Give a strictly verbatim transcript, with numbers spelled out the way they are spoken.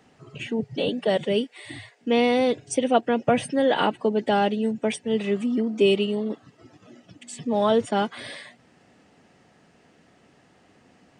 Shoot नहीं कर रही, मैं सिर्फ अपना पर्सनल आपको बता रही हूँ, पर्सनल रिव्यू दे रही हूँ स्मॉल सा।